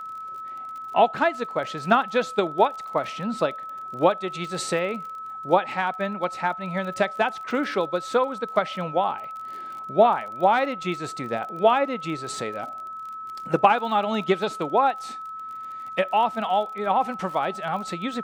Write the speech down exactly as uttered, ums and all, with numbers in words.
All kinds of questions, not just the what questions, like what did Jesus say? What happened? What's happening here in the text? That's crucial, but so is the question why. Why? Why did Jesus do that? Why did Jesus say that? The Bible not only gives us the what, it often all, it often provides, and I would say usually